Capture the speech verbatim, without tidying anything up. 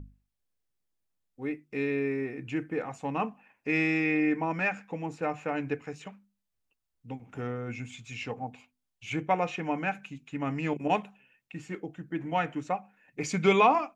Oui, et Dieu paie à son âme. Et ma mère commençait à faire une dépression. Donc, euh, je me suis dit, je rentre. Je vais pas lâcher ma mère qui, qui m'a mis au monde, qui s'est occupée de moi et tout ça. Et c'est de là